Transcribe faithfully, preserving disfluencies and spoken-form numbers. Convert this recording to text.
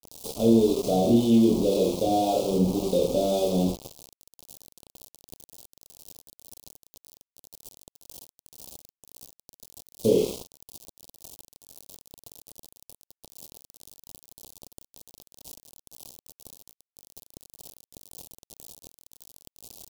algo de Caribe, Playa del Carmen, Punta de Cana. Sí.